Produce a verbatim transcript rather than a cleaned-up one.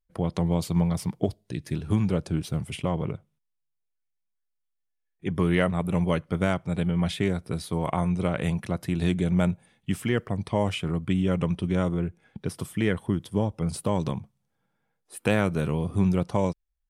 på att de var så många som åttio till hundra tusen förslavade. I början hade de varit beväpnade med machetes och andra enkla tillhyggen, men ju fler plantager och byar de tog över, desto fler skjutvapen stal de. Städer och hundratals